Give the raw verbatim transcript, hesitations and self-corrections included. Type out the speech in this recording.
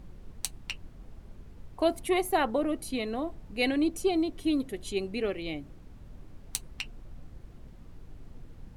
Koth chwe saa aboro otieno, geno nitie ni kiny to chieng' biro rieny.